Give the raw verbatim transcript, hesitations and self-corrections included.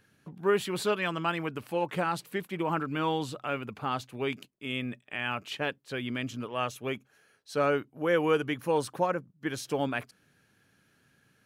Bruce, you were certainly on the money with the forecast, fifty to one hundred mils over the past week in our chat. So you mentioned it last week. So where were the big falls? Quite a bit of storm activity.